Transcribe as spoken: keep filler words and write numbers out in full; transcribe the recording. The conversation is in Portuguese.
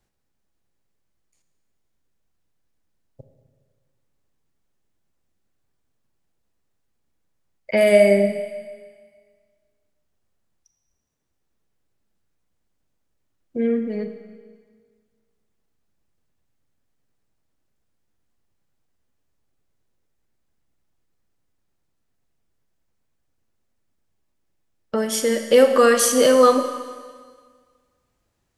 É, uhum. Poxa, eu gosto, eu amo.